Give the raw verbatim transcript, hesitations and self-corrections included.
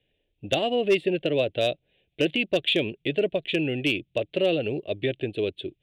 దావా వేసిన తర్వాత ప్రతిపక్షం ఇతర పక్షం నుండి పత్రాలను అభ్యర్థించవచ్చు.